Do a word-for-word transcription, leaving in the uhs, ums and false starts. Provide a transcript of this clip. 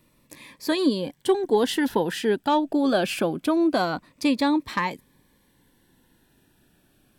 所以中国是否是高估了手中的这张牌？